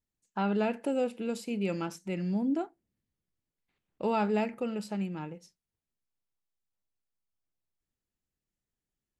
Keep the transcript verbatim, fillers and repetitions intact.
¿Hablar todos los idiomas del mundo o hablar con los animales?